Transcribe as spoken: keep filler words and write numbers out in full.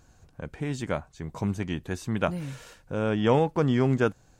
페이지가 지금 검색이 됐습니다. 네. 어, 영어권 이용자